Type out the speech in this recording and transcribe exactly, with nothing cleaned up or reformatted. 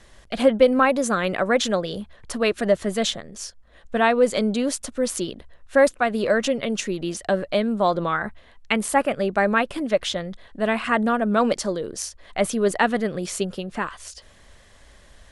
It had been my design originally to wait for the physicians, but I was induced to proceed, first by the urgent entreaties of M. Valdemar, and secondly by my conviction that I had not a moment to lose, as he was evidently sinking fast.